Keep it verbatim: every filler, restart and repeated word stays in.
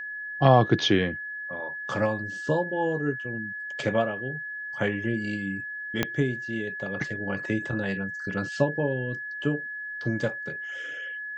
아, 그치. 어, 그런 서버를 좀 개발하고 관리, 이 웹페이지에다가 제공할 데이터나 이런 그런 서버 쪽 동작들.